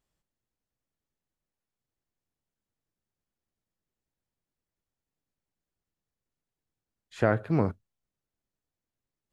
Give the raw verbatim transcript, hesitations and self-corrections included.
Şarkı mı?